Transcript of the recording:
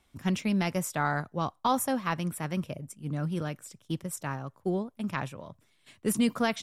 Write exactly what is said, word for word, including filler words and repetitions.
country megastar while also having seven kids. You know he likes to keep his style cool and casual. This new collection